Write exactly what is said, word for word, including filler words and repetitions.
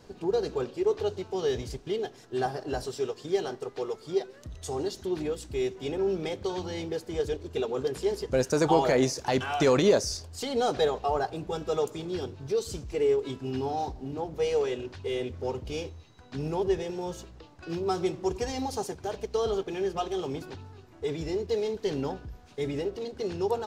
de cualquier otro tipo de disciplina. La, la sociología, la antropología, son estudios que tienen un método de investigación y que la vuelven ciencia. Pero ¿estás de acuerdo ahora, que hay, hay ahora, teorías? Sí, no, pero ahora, en cuanto a la opinión, yo sí creo y no, no veo el, el por qué no debemos, más bien, ¿por qué debemos aceptar que todas las opiniones valgan lo mismo? Evidentemente no. Evidentemente no van a